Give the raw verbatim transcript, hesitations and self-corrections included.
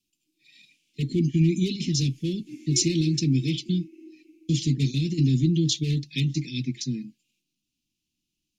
Der kontinuierliche Support für sehr langsame Rechner dürfte gerade in der Windows-Welt einzigartig sein.